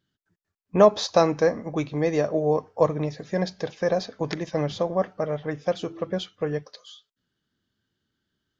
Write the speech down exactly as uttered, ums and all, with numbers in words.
No obstante, Wikimedia u organizaciones terceras utilizan el software para realizar sus propios proyectos.